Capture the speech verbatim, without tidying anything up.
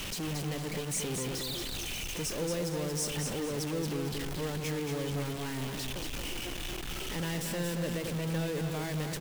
He had never been seated. This always was and always will be Wurundjeri Woi Wurrung land. And I affirm that there can be no environmental